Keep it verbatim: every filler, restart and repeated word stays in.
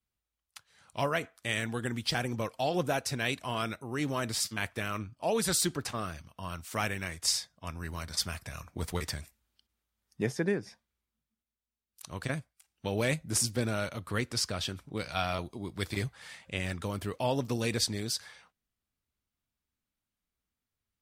All right, and we're going to be chatting about all of that tonight on Rewind to SmackDown. Always a super time on Friday nights on Rewind to SmackDown with Wai Ting. Yes, it is. Okay. Well, Wai, this has been a, a great discussion w- uh, w- with you and going through all of the latest news.